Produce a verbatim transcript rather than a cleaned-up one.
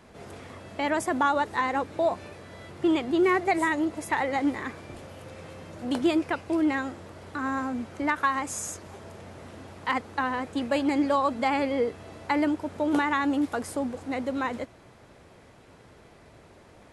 Pero sa bawat araw po, dinadalangin ko sa Allah na bigyan ka po ng um, lakas at uh, tibay ng loob dahil alam ko pong maraming pagsubok na dumadat.